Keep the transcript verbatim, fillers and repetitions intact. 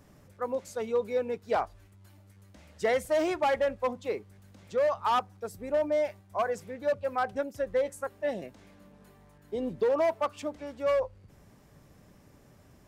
प्रमुख सहयोगियों ने किया। जैसे ही बाइडेन पहुंचे, जो आप तस्वीरों में और इस वीडियो के माध्यम से देख सकते हैं, इन दोनों पक्षों के जो